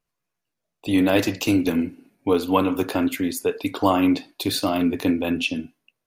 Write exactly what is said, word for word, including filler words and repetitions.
The United Kingdom was one of the countries that declined to sign the convention.